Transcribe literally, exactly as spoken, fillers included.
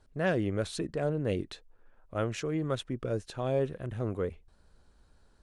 Now you must sit down and eat. I am sure you must be both tired and hungry."